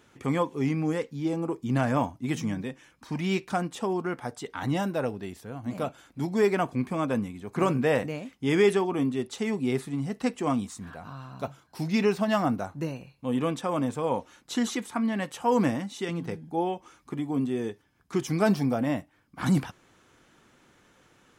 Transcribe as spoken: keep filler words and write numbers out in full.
병역 의무의 이행으로 인하여 이게 중요한데 불이익한 처우를 받지 아니한다라고 돼 있어요. 그러니까 네. 누구에게나 공평하다는 얘기죠. 그런데 네. 예외적으로 이제 체육예술인 혜택 조항이 있습니다. 아. 그러니까 국위를 선양한다. 네. 뭐 이런 차원에서 칠십삼 년에 처음에 시행이 됐고 음. 그리고 이제 그 중간 중간에 많이 바...